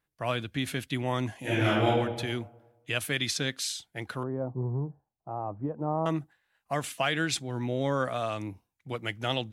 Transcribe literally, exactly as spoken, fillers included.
probably the P fifty-one in uh, World War Two, the F eighty-six in Korea, mm-hmm. uh, Vietnam. Our fighters were more um, what McDonnell